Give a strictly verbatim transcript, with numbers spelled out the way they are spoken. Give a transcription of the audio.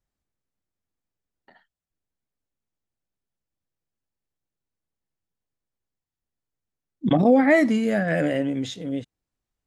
ما هو عادي يعني، مش مش